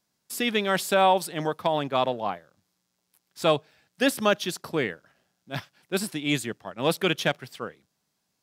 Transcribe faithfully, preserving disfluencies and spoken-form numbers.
deceiving ourselves, and we're calling God a liar. So this much is clear. Now, this is the easier part. Now let's go to chapter three.